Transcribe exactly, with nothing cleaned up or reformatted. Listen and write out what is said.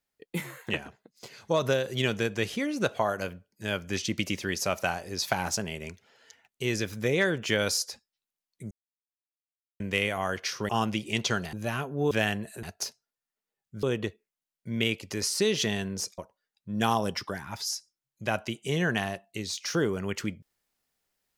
Yeah. Well, the, you know, the, the, here's the part of, of this G P T three stuff that is fascinating is if they are just, they are trained on the internet, that would then that would make decisions, knowledge graphs that the internet is true, in which we